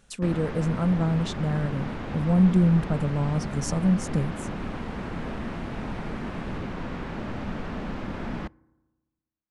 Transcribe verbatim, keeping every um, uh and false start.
This reader is an unvarnished narrative of one doomed by the laws of the southern states.